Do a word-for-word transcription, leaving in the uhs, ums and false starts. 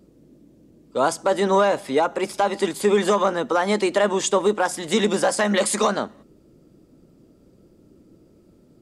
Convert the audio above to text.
Господин Уэф, я представитель цивилизованной планеты и требую, что вы проследили бы за своим лексиконом.